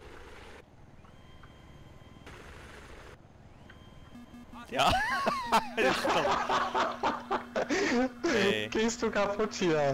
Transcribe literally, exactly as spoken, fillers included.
Ja. Ey. Gehst du kaputt hier?